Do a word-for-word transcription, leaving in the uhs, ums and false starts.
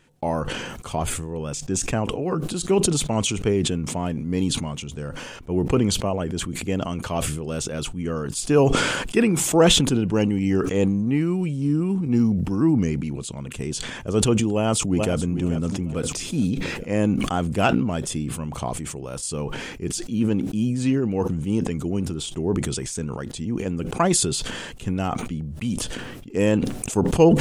our Coffee for Less discount, or just go to the sponsors page and find many sponsors there. But we're putting a spotlight this week again on Coffee for Less as we are still getting fresh into the brand new year, and new you, new brew may be what's on the case. As I told you last week, last I've been week doing I've nothing but tea, and I've gotten my tea from Coffee for Less. So it's even easier, more convenient than going to the store because they send it right to you, and the prices cannot be beat. And for Polk